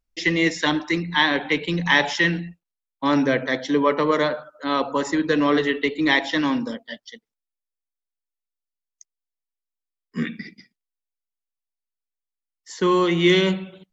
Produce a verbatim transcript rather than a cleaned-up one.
is something uh, taking action on that. Actually, whatever uh, uh, perceive the knowledge, is taking action on that. Actually. So here